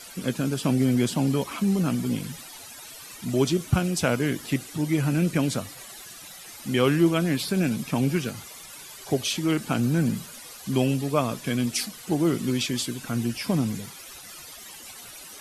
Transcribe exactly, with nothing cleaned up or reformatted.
애틀랜타 성경교회 성도 한 분 한 분이 모집한 자를 기쁘게 하는 병사, 면류관을 쓰는 경주자, 곡식을 받는 농부가 되는 축복을 누리실 수 있을 간절히 축원합니다.